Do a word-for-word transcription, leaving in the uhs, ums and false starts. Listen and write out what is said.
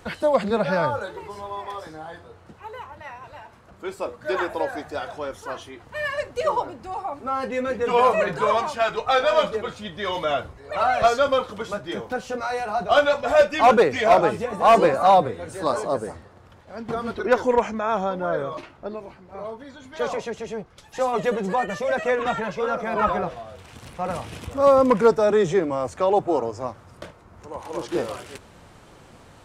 حتى واحد اللي راح يعيط. على على على فيصل دير لي طروفي تاعك خويا في الساشي. اديهم ادوهم. ما ادي ما اديهم ما ادوهمش هادو، انا ما نقبلش يديهم هادو. انا ما نقبلش نديهم. ما تكثرش معايا هذا. انا هادي ابي ابي ابي ابي خلاص ابي. يا اخي نروح معاها انايا، انا نروح معاها. شوف شوف شوف شوف شوف جبت باطه، شو لك هي الماكله شو لك هي الماكله؟ فرغه. ماكله تاع ريجيم سكالوبوروس ها. مشكل.